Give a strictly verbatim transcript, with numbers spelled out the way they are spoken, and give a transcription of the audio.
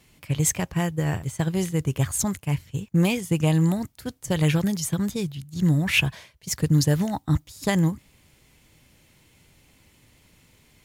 que l'escapade des serveuses et des garçons de café, mais également toute la journée du samedi et du dimanche, puisque nous avons un piano